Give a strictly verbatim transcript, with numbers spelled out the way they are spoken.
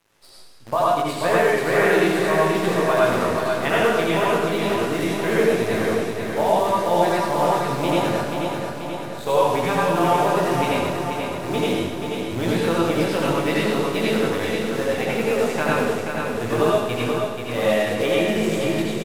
But it's very, very difficult to provide more. And I don't think you want to be this is very difficult. All always called meaning. So we have to know what is meaning. Meaning, musical instrument, digital instrument, the technical standard developed in A B C